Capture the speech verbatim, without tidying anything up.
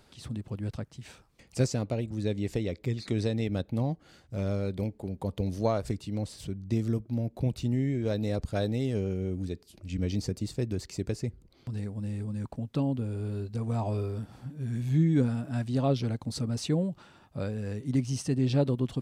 qui sont des produits attractifs. Ça, c'est un pari que vous aviez fait il y a quelques années maintenant. Euh, donc, on, quand on voit effectivement ce développement continu année après année, euh, vous êtes, j'imagine, satisfait de ce qui s'est passé. On est, on est, on est content de, d'avoir euh, vu un, un virage de la consommation. Euh, il existait déjà dans d'autres